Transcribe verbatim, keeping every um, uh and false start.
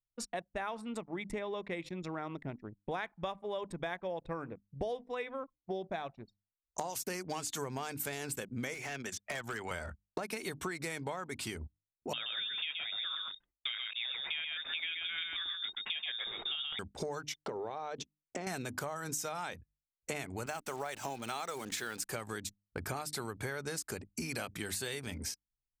at thousands of retail locations around the country. Black Buffalo Tobacco Alternative. Bold flavor, full pouches. Allstate wants to remind fans that mayhem is everywhere, like at your pregame barbecue. Your porch, garage, and the car inside. And without the right home and auto insurance coverage, the cost to repair this could eat up your savings.